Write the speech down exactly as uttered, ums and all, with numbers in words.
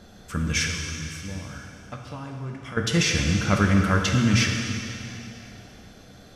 From the showroom floor, a plywood partition covered in cartoonish